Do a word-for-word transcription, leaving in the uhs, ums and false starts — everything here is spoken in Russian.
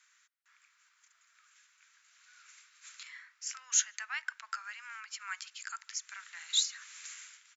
Слушай, давай-ка поговорим о математике, как ты справляешься?